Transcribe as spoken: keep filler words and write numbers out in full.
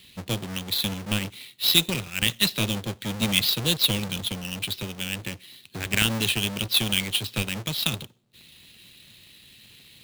un po' per una questione ormai secolare, è stata un po' più dimessa del solito, insomma non c'è stata ovviamente la grande celebrazione che c'è stata in passato,